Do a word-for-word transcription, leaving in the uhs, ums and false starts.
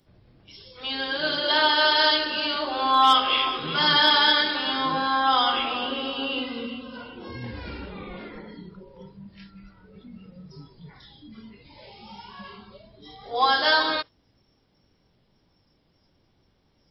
ولم